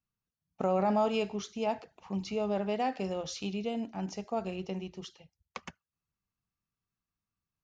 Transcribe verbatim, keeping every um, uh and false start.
Programa horiek guztiak funtzio berberak edo Siriren antzekoak egiten dituzte.